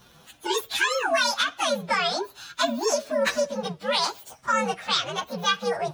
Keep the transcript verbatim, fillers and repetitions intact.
Just cut away at those bones, as if we were keeping the breast on the crown, and that's exactly what we're